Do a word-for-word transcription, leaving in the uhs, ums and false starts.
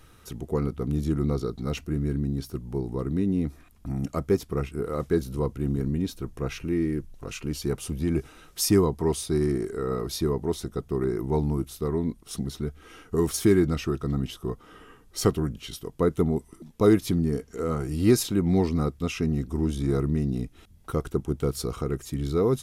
Буквально там неделю назад наш премьер-министр был в Армении. Опять, опять два премьер-министра прошли, прошлись и обсудили все вопросы, все вопросы, которые волнуют сторон, в смысле, в сфере нашего экономического сотрудничества. Поэтому, поверьте мне, если можно отношения Грузии и Армении как-то пытаться охарактеризовать,